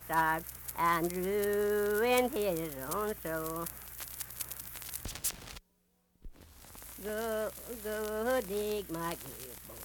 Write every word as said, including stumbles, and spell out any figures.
dog and ruined his own soul. Go, go dig my grave.